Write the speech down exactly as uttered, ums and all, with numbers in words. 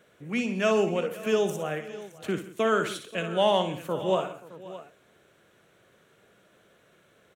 We know what it feels like to thirst and long for what?